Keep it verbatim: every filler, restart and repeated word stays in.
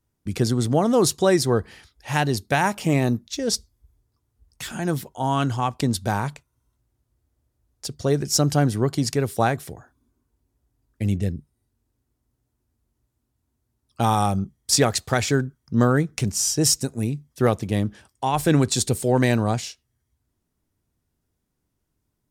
because it was one of those plays where had his backhand just kind of on Hopkins' back. It's a play that sometimes rookies get a flag for, and he didn't. Um, Seahawks pressured Murray consistently throughout the game, often with just a four-man rush.